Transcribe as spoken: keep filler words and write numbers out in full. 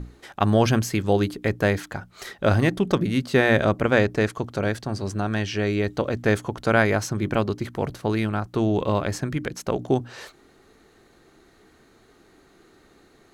a môžem si voliť é té efka. Hneď tuto vidíte prvé é té efko, ktoré je v tom zozname, že je to é té efko, ktoré ja som vybral do tých portfólií na tú es end pí päťsto.